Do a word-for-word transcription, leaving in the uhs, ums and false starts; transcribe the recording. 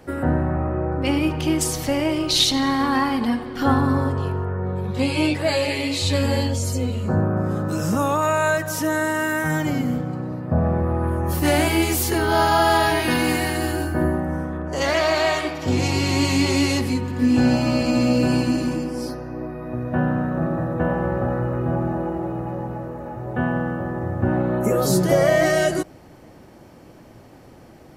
Make his face shine upon you and be gracious to you. Lord, turn his face toward you and give you peace. You'll stay.